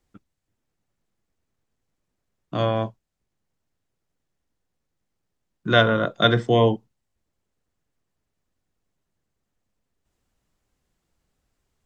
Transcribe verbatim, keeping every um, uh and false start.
اه. لا لا لا، ألف واو.